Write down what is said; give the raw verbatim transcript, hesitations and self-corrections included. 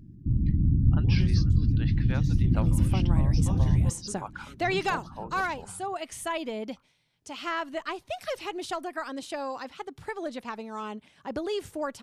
He's a fun writer. He's hilarious. So, there you go. All right, so excited to have the... I think I've had Michelle Decker on the show. I've had the privilege of having her on, I believe, four